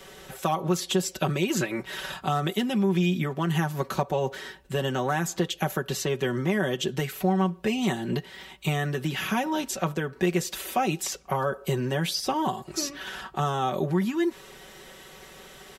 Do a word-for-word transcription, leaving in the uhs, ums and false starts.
thought was just amazing. Um, in the movie, you're one half of a couple that in a last-ditch effort to save their marriage, they form a band, and the highlights of their biggest fights are in their songs. Mm-hmm. Uh, were you in...